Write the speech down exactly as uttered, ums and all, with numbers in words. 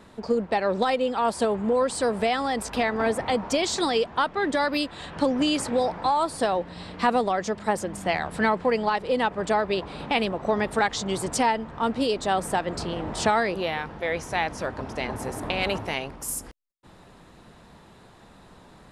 Include better lighting, also more surveillance cameras. Additionally, Upper Darby police will also have a larger presence there. For now, reporting live in Upper Darby, Annie McCormick for Action News at ten on P H L seventeen. Shari. Yeah, very sad circumstances. Annie, thanks.